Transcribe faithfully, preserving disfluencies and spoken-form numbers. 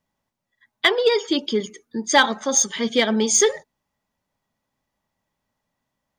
Am yal tikkelt, nettaɣ-d taṣebḥit iɣmisen?